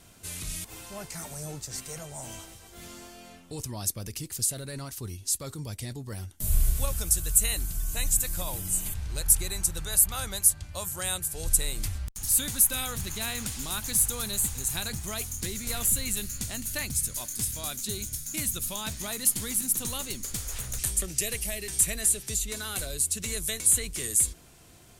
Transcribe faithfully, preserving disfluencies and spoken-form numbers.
Why can't we all just get along? Authorised by The Kick for Saturday Night Footy. Spoken by Campbell Brown. Welcome to the ten, thanks to Coles. Let's get into the best moments of round fourteen. Superstar of the game, Marcus Stoinis, has had a great B B L season, and thanks to Optus five G, here's the five greatest reasons to love him. From dedicated tennis aficionados to the event seekers,